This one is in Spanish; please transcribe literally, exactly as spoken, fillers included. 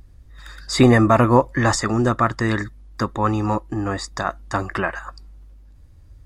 Sin embargo, la segunda parte del topónimo no está tan clara.